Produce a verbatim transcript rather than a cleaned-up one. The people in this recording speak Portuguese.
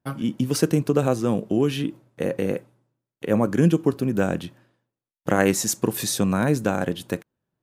Ah. E, e você tem toda a razão. Hoje é, é, é uma grande oportunidade para esses profissionais da área de tecnologia